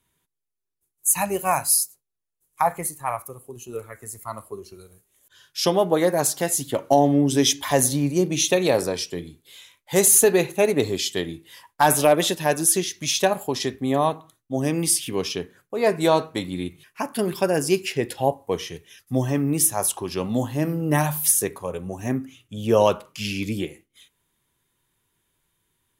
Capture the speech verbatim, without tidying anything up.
سلیقه است. هر کسی طرفدار خودشو داره، هر کسی فن خودشو داره. شما باید از کسی که آموزش پذیری بیشتری ازش داری، حس بهتری بهش داری، از روش تدریسش بیشتر خوشت میاد، مهم نیست کی باشه، باید یاد بگیری. حتی میخواد از یک کتاب باشه، مهم نیست از کجا، مهم نفس کاره، مهم یادگیریه.